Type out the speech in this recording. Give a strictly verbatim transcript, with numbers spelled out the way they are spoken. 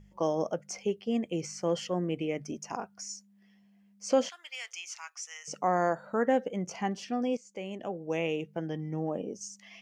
goal of taking a social media detox. Social media detoxes are heard of intentionally staying away from the noise